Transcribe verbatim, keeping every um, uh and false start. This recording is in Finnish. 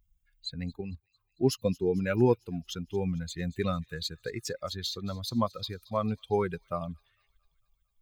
se niin kuin uskon tuominen ja luottamuksen tuominen siihen tilanteeseen, että itse asiassa nämä samat asiat vaan nyt hoidetaan